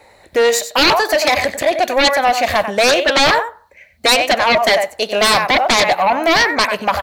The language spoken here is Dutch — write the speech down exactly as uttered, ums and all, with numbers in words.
Dus altijd als jij getriggerd wordt en als je gaat labelen, denk dan altijd, ik laat dat bij de ander, maar ik mag